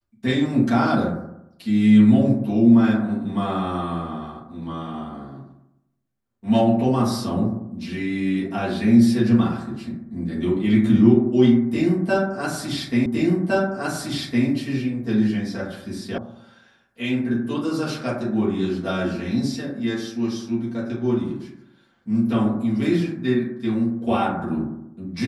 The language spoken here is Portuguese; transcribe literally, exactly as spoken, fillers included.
Tem um cara que montou uma, uma, uma, uma automação de agência de marketing, entendeu? Ele criou oitenta assistentes de inteligência artificial entre todas as categorias da agência e as suas subcategorias. Então, em vez de dele ter um quadro